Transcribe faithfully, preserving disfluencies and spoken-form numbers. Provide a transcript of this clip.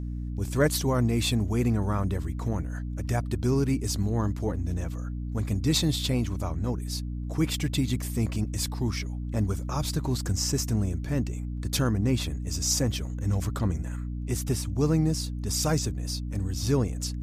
With threats to our nation waiting around every corner, adaptability is more important than ever. When conditions change without notice, quick strategic thinking is crucial. And with obstacles consistently impending, determination is essential in overcoming them. It's this willingness, decisiveness, and resilience